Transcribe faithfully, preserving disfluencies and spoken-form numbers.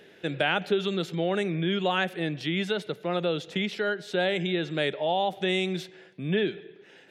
In baptism this morning, new life in Jesus, the front of those t-shirts say he has made all things new.